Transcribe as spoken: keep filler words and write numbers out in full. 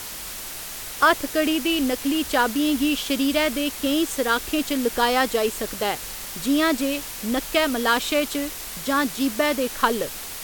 हथकड़ी दी नकली चाबियें गी शरीरै दे केईं सराखें च लुकाया जाई सकदा ऐ, जि'यां जे नक्कै मलाशय च जां जीह्‌बै दे ख'ल्ल।